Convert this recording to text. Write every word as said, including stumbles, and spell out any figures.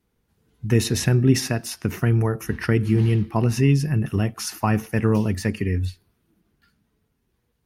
This assembly sets the framework for trade union policies and elects five federal executives.